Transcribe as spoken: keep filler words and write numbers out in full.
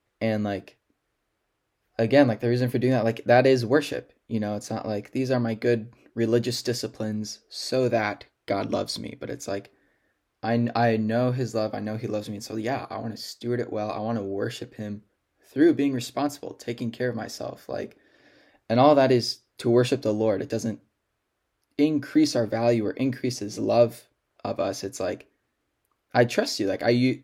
And like, again, like the reason for doing that, like that is worship. You know, it's not like these are my good religious disciplines so that God loves me, but it's like, I, I know his love. I know he loves me. And so, yeah, I want to steward it well. I want to worship him through being responsible, taking care of myself. Like, and all that is to worship the Lord. It doesn't increase our value or increase his love of us. It's like, I trust you. Like I,